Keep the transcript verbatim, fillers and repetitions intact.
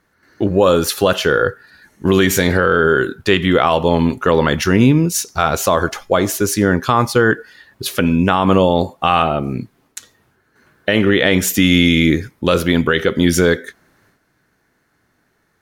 was Fletcher releasing her debut album, Girl of My Dreams. I uh, saw her twice this year in concert. It was phenomenal. Um, angry, angsty, lesbian breakup music.